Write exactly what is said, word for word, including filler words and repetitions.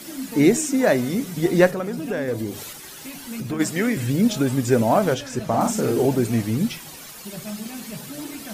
Esse aí, e, e aquela mesma ideia, viu? dois mil e vinte, dois mil e dezenove, acho que se passa, ou dois mil e vinte.